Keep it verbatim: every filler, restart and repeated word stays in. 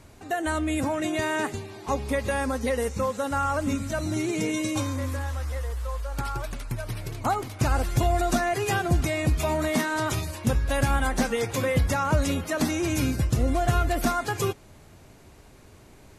ਨਾਮੀ ਹੋਣੀਆਂ ਔਖੇ ਟਾਈਮ ਜਿਹੜੇ ਤੋਂ ਨਾਲ ਨਹੀਂ ਚੱਲੀ ਹੋ ਕਰ ਫੋਨ ਵੈਰੀਆਂ ਨੂੰ ਗੇਮ ਪਾਉਣਿਆ ਮਿੱਤਰਾਂ ਨਾਲ ਕਦੇ ਕੁੜੇ ਚਾਲ ਨਹੀਂ ਚੱਲੀ ਉਮਰਾਂ ਦੇ ਸਾਥ ਤੂੰ